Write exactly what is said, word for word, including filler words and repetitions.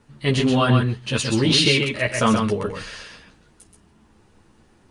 Engine one just reshaped Exxon's board.